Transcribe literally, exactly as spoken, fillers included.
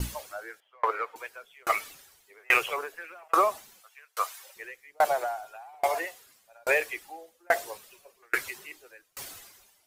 Vamos a ver sobre documentación que venía los sobres cerrados, ¿no es cierto? Que la escribana la, la abre para ver que cumpla con todos los requisitos del